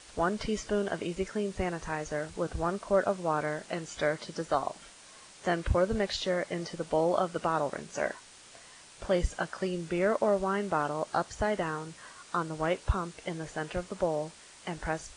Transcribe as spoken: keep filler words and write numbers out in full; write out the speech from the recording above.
one teaspoon of Easy Clean sanitizer with one quart of water and stir to dissolve. Then pour the mixture into the bowl of the bottle rinser. Place a clean beer or wine bottle upside down on the white pump in the center of the bowl and press